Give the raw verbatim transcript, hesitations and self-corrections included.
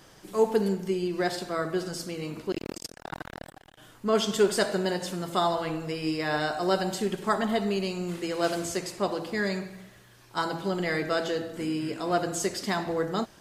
Open the rest of our business meeting, please. Motion to accept the minutes from the following: the uh, eleven two department head meeting, the eleven six public hearing on the preliminary budget, the eleven six town board month,